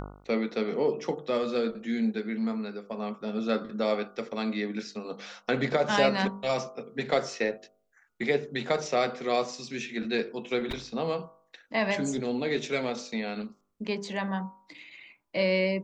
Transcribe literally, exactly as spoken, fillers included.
Tabii tabii. O çok daha özel düğünde bilmem ne de falan filan özel bir davette falan giyebilirsin onu. Hani birkaç saat Aynen. rahatsız, birkaç saat birkaç, birkaç saat rahatsız bir şekilde oturabilirsin ama tüm Evet, gün onunla geçiremezsin yani. geçiremem. Ee,